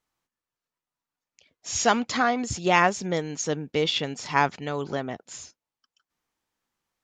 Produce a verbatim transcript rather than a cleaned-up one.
Sometimes Yasmin's ambitions have no limits.